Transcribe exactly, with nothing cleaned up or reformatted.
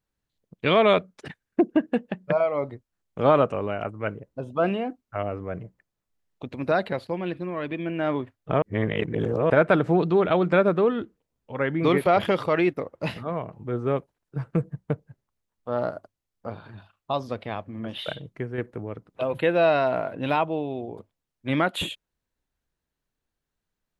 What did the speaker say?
غلط. لا يا راجل. غلط والله، اسبانيا. اسبانيا. اه اسبانيا. كنت متأكد، اصل هما الاتنين قريبين منا قوي. اه يعني الثلاثة اللي فوق دول، أول ثلاثة دول قريبين دول في جدا. اخر خريطة. اه بالظبط. ف آه، حظك يا عم، ماشي. كسبت برضه. لو كده نلعبوا ريماتش.